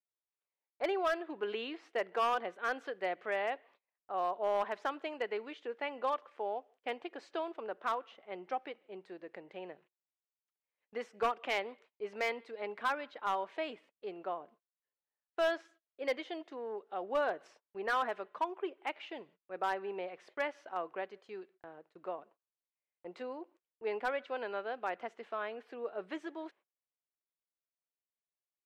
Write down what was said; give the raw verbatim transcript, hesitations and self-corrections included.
Anyone who believes that God has answered their prayer uh, or have something that they wish to thank God for can take a stone from the pouch and drop it into the container. This God can is meant to encourage our faith in God. First, in addition to uh, words, we now have a concrete action whereby we may express our gratitude uh, to God. And two, we encourage one another by testifying through a visible